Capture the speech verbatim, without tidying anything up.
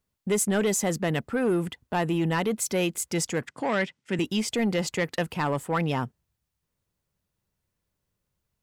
This notice has been approved by the United States District Court for the Eastern District of California.